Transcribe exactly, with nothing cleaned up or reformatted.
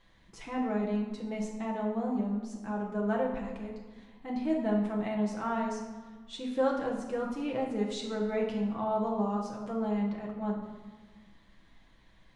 handwriting to Miss Anna Williams out of the letter packet and hid them from Anna's eyes, she felt as guilty as if she were breaking all the laws of the land at once.